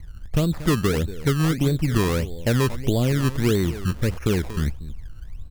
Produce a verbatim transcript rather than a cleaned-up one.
Tom stood there, staring at the empty door, almost blind with rage and frustration.